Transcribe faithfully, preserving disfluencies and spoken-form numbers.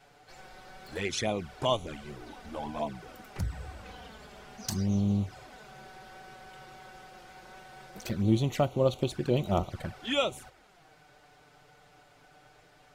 They shall bother you no longer. Mm. Okay, I'm losing track of what I'm supposed to be doing. Ah, okay. Yes!